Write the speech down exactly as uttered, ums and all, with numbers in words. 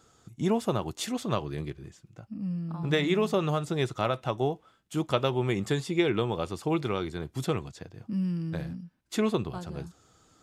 일 호선하고 칠 호선하고도 연결이 되어 있습니다. 음. 근데 일 호선 환승에서 갈아타고 쭉 가다 보면 인천 시계를 넘어가서 서울 들어가기 전에 부천을 거쳐야 돼요. 음. 네. 칠 호선도 마찬가지.